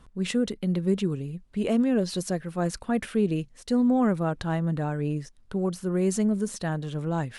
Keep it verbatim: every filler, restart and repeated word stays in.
We should, individually, be emulous to sacrifice quite freely still more of our time and our ease towards the raising of the standard of life.